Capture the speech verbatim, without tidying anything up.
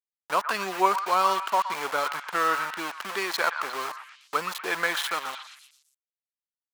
Nothing worthwhile talking about occurred until two days afterward, Wednesday, May seventh.